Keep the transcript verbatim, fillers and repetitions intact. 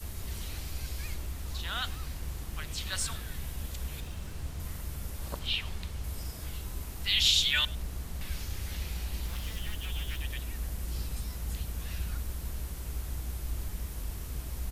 Tiens, prends les petits glaçons. Chiant. T'es chiant.